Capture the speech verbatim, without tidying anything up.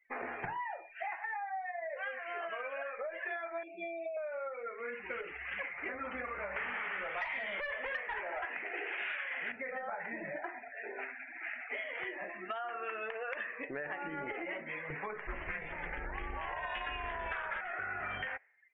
Merci.